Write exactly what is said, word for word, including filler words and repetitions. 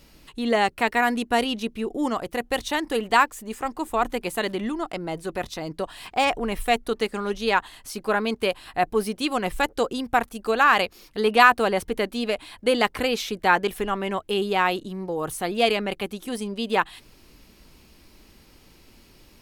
Il C A C quaranta di Parigi più uno virgola tre per cento e il DAX di Francoforte che sale dell'uno virgola cinque per cento. È un effetto tecnologia sicuramente eh, positivo, un effetto in particolare legato alle aspettative della crescita del fenomeno A I in borsa. Ieri a mercati chiusi Nvidia